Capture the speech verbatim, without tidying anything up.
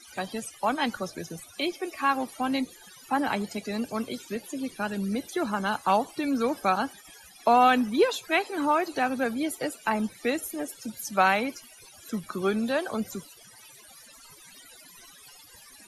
erfolgreiches Online-Kursbusiness. Ich bin Caro von den Funnel-Architektinnen und ich sitze hier gerade mit Johanna auf dem Sofa. Und wir sprechen heute darüber, wie es ist, ein Business zu zweit zu gründen und zu